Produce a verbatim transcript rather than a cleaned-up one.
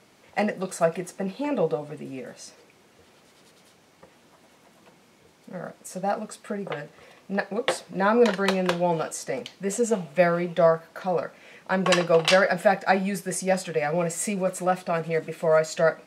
And it looks like it's been handled over the years. Alright, so that looks pretty good. Now, whoops, now I'm going to bring in the walnut stain. This is a very dark color. I'm going to go very, in fact, I used this yesterday. I want to see what's left on here before I start